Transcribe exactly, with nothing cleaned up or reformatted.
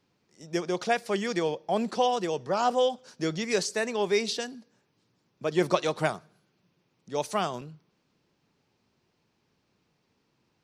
They'll, they'll clap for you, they'll encore, they'll bravo, they'll give you a standing ovation, but you've got your crown. Your frown